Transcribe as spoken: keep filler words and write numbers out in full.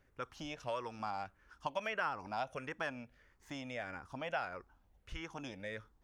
แล้วพี่เขาลงมาเขาก็ไม่ด่าหรอกนะคนที่เป็นซีเนียร์น่ะเขาไม่ด่าพี่คนอื่นใน